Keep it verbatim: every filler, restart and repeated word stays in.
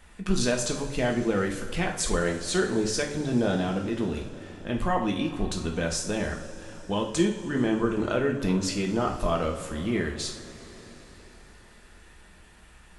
It possessed a vocabulary for cat swearing certainly second to none out of Italy, and probably equal to the best there, while Duke remembered and uttered things he had not thought of for years.